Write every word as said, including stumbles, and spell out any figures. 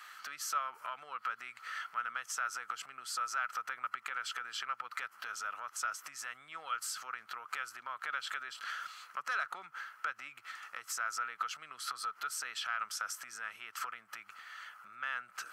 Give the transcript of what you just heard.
Vissza a MOL pedig majdnem egy százalékos mínusszal zárta a tegnapi kereskedési napot, kétezer-hatszáztizennyolc forintról kezdi ma a kereskedést. A Telekom pedig egy százalékos mínuszt hozott össze, és háromszáztizenhét forintig ment